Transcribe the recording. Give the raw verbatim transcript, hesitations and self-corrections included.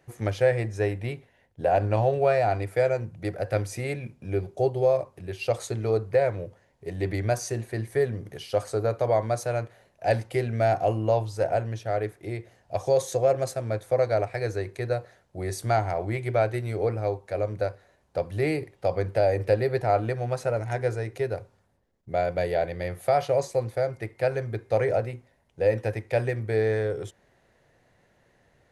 في مشاهد زي دي، لأن هو يعني فعلا بيبقى تمثيل للقدوة للشخص اللي قدامه اللي بيمثل في الفيلم. الشخص ده طبعا مثلا قال كلمة، قال لفظ، قال مش عارف ايه، اخوه الصغير مثلا ما يتفرج على حاجة زي كده ويسمعها ويجي بعدين يقولها والكلام ده. طب ليه؟ طب انت انت ليه بتعلمه مثلا حاجة زي كده؟ ما ما يعني ما ينفعش اصلا، فاهم، تتكلم بالطريقة دي. لا، انت تتكلم ب